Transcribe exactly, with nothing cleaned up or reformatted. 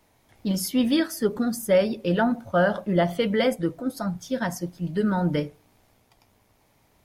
Ils suivirent ce conseil et l'empereur eut la faiblesse de consentir à ce qu'ils demandaient.